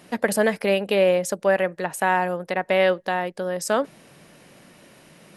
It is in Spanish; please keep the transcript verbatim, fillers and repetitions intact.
Las personas creen que eso puede reemplazar a un terapeuta y todo eso.